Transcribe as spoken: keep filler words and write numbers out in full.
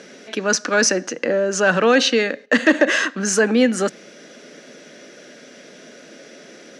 які вас просять за гроші взамін за